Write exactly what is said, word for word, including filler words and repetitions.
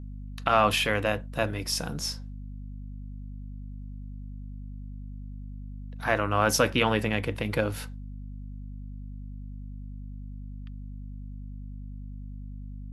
Oh, sure, that that makes sense. I don't know. That's like the only thing I could think of.